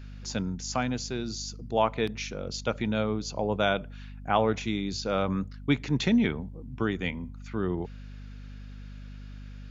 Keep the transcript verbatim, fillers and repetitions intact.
and sinuses, blockage, uh, stuffy nose, all of that, allergies. Um, we continue breathing through